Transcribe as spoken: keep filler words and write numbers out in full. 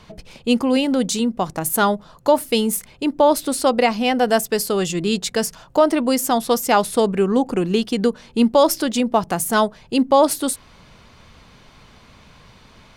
incluindo o de importação, COFINS, imposto sobre a renda das pessoas jurídicas, contribuição social sobre o lucro líquido, imposto de importação, impostos